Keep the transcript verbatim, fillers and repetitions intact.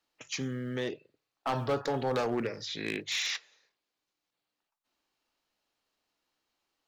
Tu me mets un bâton dans la roue là. C'est-